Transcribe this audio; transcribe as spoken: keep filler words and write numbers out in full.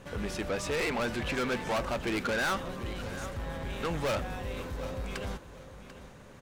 Je vais me laisser passer, il me reste deux kilomètres pour attraper les connards. Donc voilà.